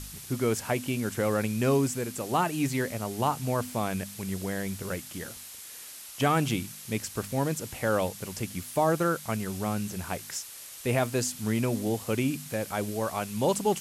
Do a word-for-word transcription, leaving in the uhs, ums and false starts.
who goes hiking or trail running knows that it's a lot easier and a lot more fun when you're wearing the right gear. Janji makes performance apparel that'll take you farther on your runs and hikes. They have this merino wool hoodie that I wore on multiple